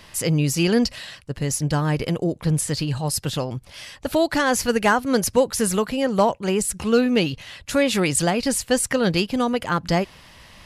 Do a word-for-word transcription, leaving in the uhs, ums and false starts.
In New Zealand, the person died in Auckland City Hospital. The forecast for the government's books is looking a lot less gloomy. Treasury's latest fiscal and economic update